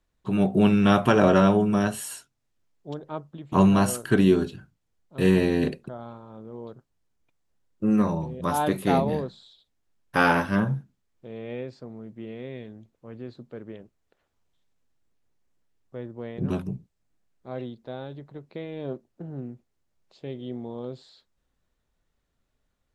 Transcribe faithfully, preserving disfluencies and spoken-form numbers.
como una palabra aún más, Un aún más amplificador. criolla. Eh, Amplificador. no, Eh, más pequeña. altavoz. Ajá. Eso, muy bien. Oye, súper bien. Pues bueno, Vamos. ahorita yo creo que seguimos